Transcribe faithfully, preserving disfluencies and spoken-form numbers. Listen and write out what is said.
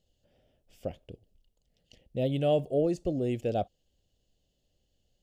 fractal. Now, you know, I've always believed that our